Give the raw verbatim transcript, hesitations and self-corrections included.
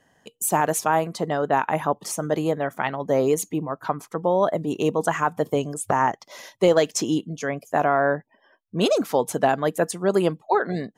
satisfying to know that I helped somebody in their final days be more comfortable and be able to have the things that they like to eat and drink that are meaningful to them. Like, that's really important.